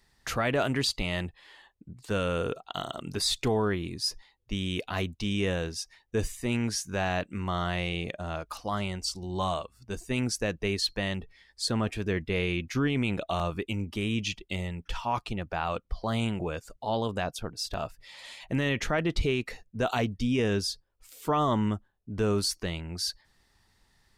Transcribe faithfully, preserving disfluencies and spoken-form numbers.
try to understand the um, the stories, the ideas, the things that my uh, clients love, the things that they spend so much of their day dreaming of, engaged in, talking about, playing with, all of that sort of stuff. And then I tried to take the ideas from those things,